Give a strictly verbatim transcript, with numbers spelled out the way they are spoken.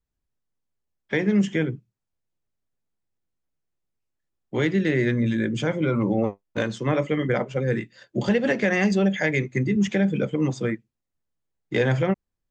فهي دي المشكله. وهي دي اللي يعني اللي مش عارف اللي هو- يعني صناع الافلام ما بيلعبوش عليها ليه. وخلي بالك انا عايز اقول لك حاجه، يمكن دي المشكله في الافلام المصريه. يعني افلام